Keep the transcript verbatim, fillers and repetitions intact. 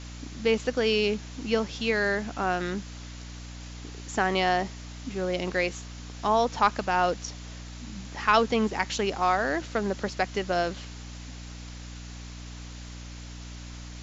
basically you'll hear um, Sonia, Julia, and Grace all talk about how things actually are from the perspective of